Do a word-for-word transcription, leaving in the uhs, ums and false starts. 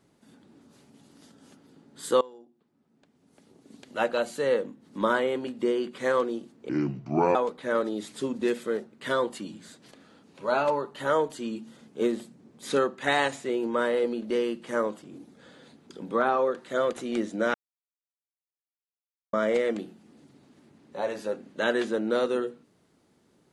So, like I said, Miami-Dade County and Broward County is two different counties. Broward County is surpassing Miami-Dade County. Broward County is not Miami. That is a that is another